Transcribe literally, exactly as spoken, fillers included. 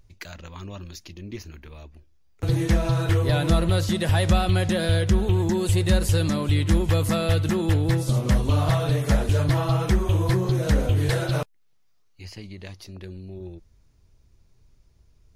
ይቃረብ አንዋር መስጊድ እንዴት ነው ድባቡ ያንዋር መስጊድ ሃይባ መደዱ ሲደርስ መውሊዱ በፈድሉ ሰለላሁ ዐለይሂ ወሰለም የሰይዳችን ደሞ